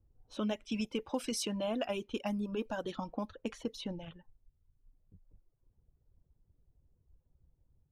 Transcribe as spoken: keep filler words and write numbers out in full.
Son activité professionnelle a été animée par des rencontres exceptionnelles.